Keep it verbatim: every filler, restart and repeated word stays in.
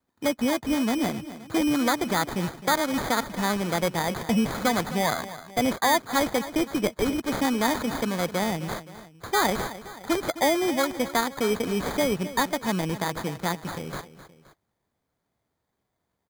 Like European women, premium luggage options, thoroughly shopped Italian leather bags, and so much more. And it's all priced at fifty to eighty percent less than similar brands. Plus, Prince only works with factories that use safe and ethical manufacturing practices.